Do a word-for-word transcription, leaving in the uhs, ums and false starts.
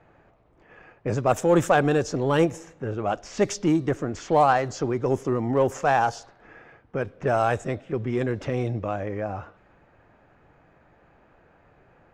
It's about forty-five minutes in length. There's about sixty different slides, so we go through them real fast. But uh, I think you'll be entertained by uh,